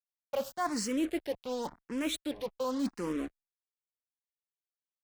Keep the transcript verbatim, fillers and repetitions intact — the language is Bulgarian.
представя жените като нещо допълнително.